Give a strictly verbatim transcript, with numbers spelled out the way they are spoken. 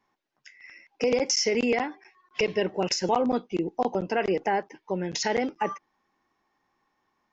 Que lleig seria que per qualsevol motiu o contrarietat començàrem a tenir